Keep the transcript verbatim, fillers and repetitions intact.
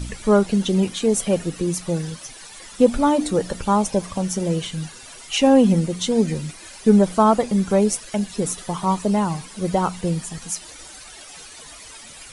broken Januccio's head with these words. He applied to it the plaster of consolation, showing him the children, whom the father embraced and kissed for half an hour without being satisfied.